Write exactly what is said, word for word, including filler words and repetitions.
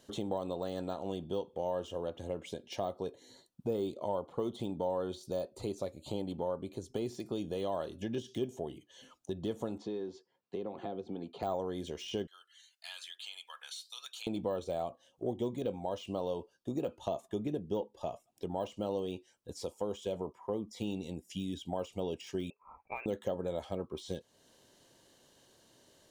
Protein bar on the land. Not only Built bars are up to one hundred percent chocolate, they are protein bars that taste like a candy bar because basically they are. They're just good for you. The difference is they don't have as many calories or sugar as your candy bar does. Throw the candy bars out or go get a marshmallow. Go get a puff. Go get a Built Puff. They're marshmallowy. It's the first ever protein-infused marshmallow treat. They're covered at one hundred percent